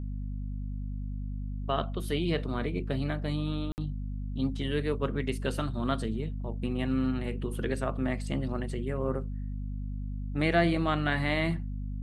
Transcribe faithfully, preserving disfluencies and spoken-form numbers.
बात तो सही है तुम्हारी कि कहीं ना कहीं इन चीज़ों के ऊपर भी डिस्कशन होना चाहिए, ओपिनियन एक दूसरे के साथ में एक्सचेंज होने चाहिए। और मेरा ये मानना है